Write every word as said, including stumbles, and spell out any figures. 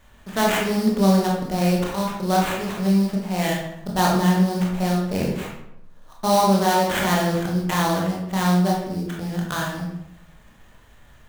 The fresh wind blowing up the bay tossed luscious rings of hair about Magdalen's pale face. All the ragged shadows of the hour had found refuge in her eyes.